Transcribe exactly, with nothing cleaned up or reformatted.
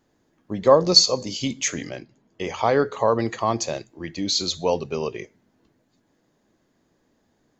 Regardless of the heat treatment, a higher carbon content reduces weldability.